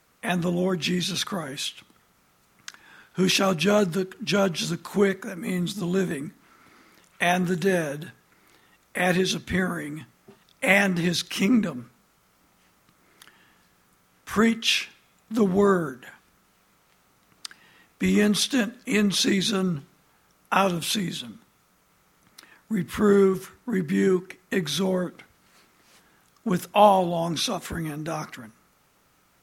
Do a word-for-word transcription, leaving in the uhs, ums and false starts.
and the Lord Jesus Christ, who shall judge the, judge the quick, that means the living, and the dead, at his appearing, and his kingdom. Preach the word. Be instant, in season, out of season. Reprove, rebuke, exhort, with all long suffering and doctrine.